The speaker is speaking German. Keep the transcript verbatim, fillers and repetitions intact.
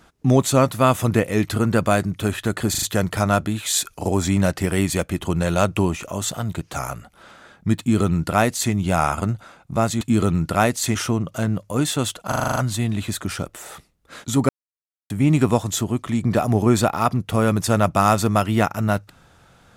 Mozart war von der älteren der beiden Töchter Christian Cannabichs, Rosina Theresia Petronella, durchaus angetan. Mit ihren dreizehn Jahren war sie ihren dreizehn schon ein äußerst ansehnliches Geschöpf. Sogar wenige Wochen zurückliegende amoröse Abenteuer mit seiner Base Maria Anna